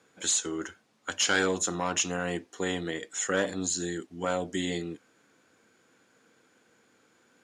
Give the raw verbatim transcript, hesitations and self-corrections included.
Episode: A child's imaginary playmate threatens the well-being